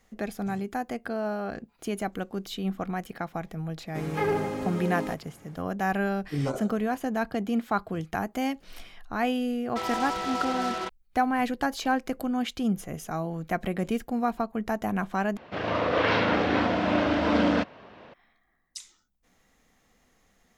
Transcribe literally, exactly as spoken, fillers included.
personalitate că ție ți-a plăcut și informatica foarte mult și ai combinat aceste două, dar da. Sunt curioasă dacă din facultate ai observat cum că te-au mai ajutat și alte cunoștințe sau te-a pregătit cumva facultatea în afară?